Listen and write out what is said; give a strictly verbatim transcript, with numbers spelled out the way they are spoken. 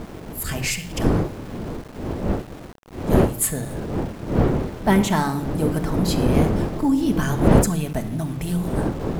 才睡着。有一次，班上有个同学故意把我的作业本弄丢了，